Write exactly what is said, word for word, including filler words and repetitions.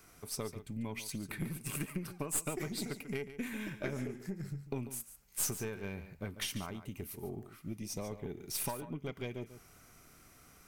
Ich sage, du machst zukünftig irgendwas, aber ist okay. ähm, und zu dieser äh, geschmeidigen Frage würde ich sagen, es fällt mir, glaube ich, relativ